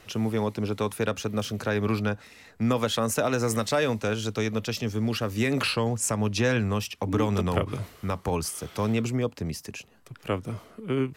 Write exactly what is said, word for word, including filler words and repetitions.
czy mówią o tym, że to otwiera przed naszym krajem różne nowe szanse, ale zaznaczają też, że to jednocześnie wymusza większą samodzielność obronną no na Polsce. To nie brzmi optymistycznie. To prawda.